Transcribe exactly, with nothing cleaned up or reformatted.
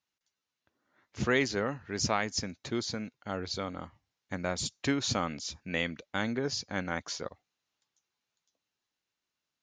Fraser resides in Tucson, Arizona, and has two sons named Angus and Axel.